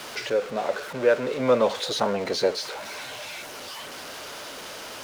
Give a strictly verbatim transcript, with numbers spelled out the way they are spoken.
Die zerstörten Akten werden immer noch zusammengesetzt.